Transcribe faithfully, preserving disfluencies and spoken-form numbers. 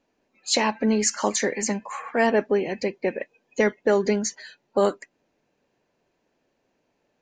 Japanese culture is incredibly addictive. Their buildings, book